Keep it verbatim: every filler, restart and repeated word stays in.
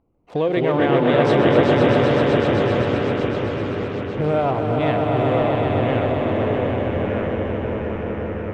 Floating around yesterday. Oh, man.